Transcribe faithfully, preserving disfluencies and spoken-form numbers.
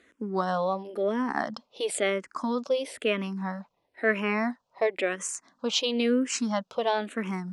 "Well, I'm glad," he said, coldly scanning her, her hair, her dress, which he knew she had put on for him.